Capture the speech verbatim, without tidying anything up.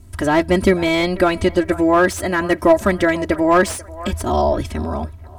Because I've been through men going through the divorce, and I'm the girlfriend during the divorce. It's all ephemeral.